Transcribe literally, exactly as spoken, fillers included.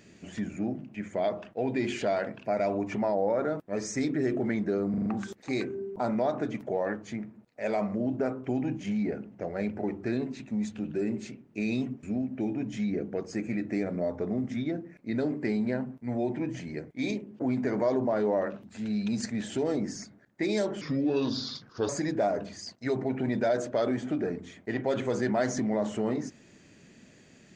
o SISU, de fato, ou deixar para a última hora. Nós sempre recomendamos que a nota de corte ela muda todo dia, então é importante que o estudante entre todo dia. Pode ser que ele tenha nota num dia e não tenha no outro dia. E o intervalo maior de inscrições tem as suas facilidades e oportunidades para o estudante. Ele pode fazer mais simulações,